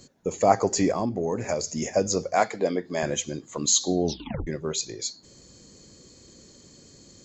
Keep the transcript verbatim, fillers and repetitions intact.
The faculty on board has the heads of academic management from schools and universities.